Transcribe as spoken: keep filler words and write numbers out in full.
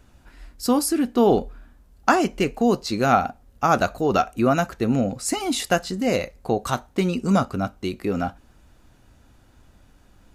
そうすると、あえてコーチが、ああだこうだ言わなくても、選手たちでこう勝手に上手くなっていくような、